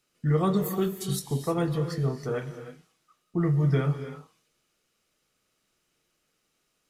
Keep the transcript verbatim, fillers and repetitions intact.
Le radeau flotte jusqu'au paradis occidental, où le Bouddha